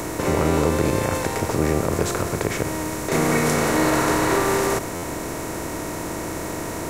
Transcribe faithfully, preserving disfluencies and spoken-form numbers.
one will be at the conclusion of this competition.